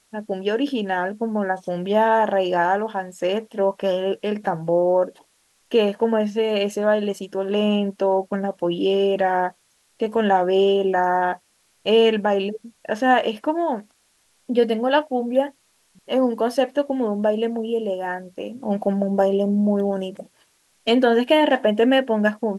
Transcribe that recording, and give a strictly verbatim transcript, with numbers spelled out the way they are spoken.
La cumbia original, como la cumbia arraigada a los ancestros, que es el, el tambor, que es como ese, ese bailecito lento, con la pollera, que con la vela, el baile, o sea, es como, yo tengo la cumbia en un concepto como de un baile muy elegante, o como un baile muy bonito. Entonces que de repente me pongas cumbia